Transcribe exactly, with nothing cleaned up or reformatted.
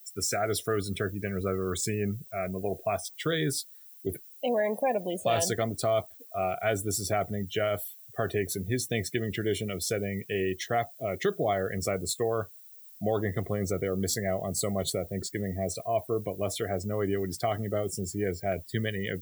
It's the saddest frozen turkey dinners I've ever seen. Uh, in the little plastic trays with they were incredibly plastic sad. On the top. Uh, as this is happening, Jeff partakes in his Thanksgiving tradition of setting a trap uh, tripwire inside the store. Morgan complains that they are missing out on so much that Thanksgiving has to offer, but Lester has no idea what he's talking about since he has had too many of